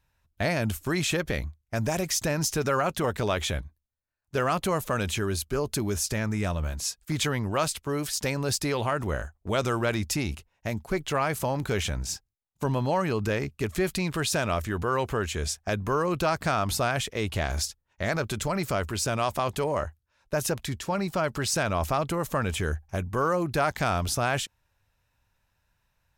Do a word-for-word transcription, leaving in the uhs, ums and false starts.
And free shipping, and that extends to their outdoor collection. Their outdoor furniture is built to withstand the elements, featuring rust-proof stainless steel hardware, weather-ready teak, and quick-dry foam cushions. For Memorial Day, get fifteen percent off your Burrow purchase at burrow.com slash ACAST and up to twenty-five percent off outdoor. That's up to twenty-five percent off outdoor furniture at burrow.com slash